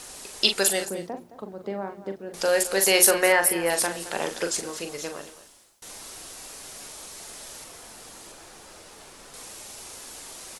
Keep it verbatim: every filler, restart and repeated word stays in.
Y pues me cuentas cómo te va. De pronto después de eso me das ideas a mí para el próximo fin de semana.